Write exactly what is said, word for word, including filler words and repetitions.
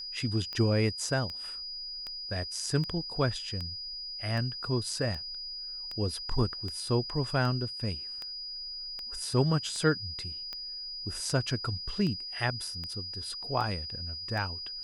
She was joy itself. That simple question, and Cosette, was put with so profound a faith, with so much certainty, with such a complete absence of disquiet and of doubt,